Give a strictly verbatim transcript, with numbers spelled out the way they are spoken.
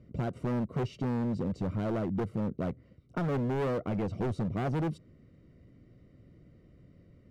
platform Christians and to highlight different, like, I don't know, more, I guess, wholesome positives.